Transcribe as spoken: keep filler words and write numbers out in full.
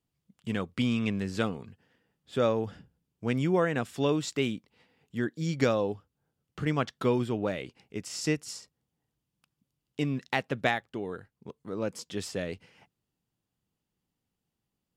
you know, being in the zone. So when you are in a flow state, your ego pretty much goes away. It sits in at the back door, let's just say.